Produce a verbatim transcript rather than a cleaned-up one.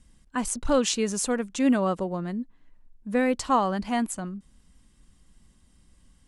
I suppose she is a sort of Juno of a woman, very tall and handsome.